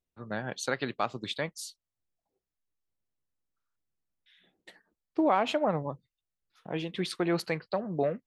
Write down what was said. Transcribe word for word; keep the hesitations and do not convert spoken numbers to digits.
né? Será que ele passa dos tanques? Tu acha, mano? A gente escolheu os tanques tão bom.